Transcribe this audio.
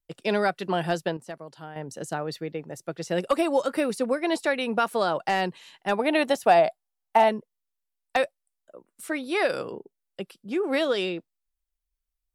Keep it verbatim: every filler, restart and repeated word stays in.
like, interrupted my husband several times as I was reading this book to say, like, okay, well, okay, so we're going to start eating buffalo and and we're going to do it this way. And I, for you, like, you really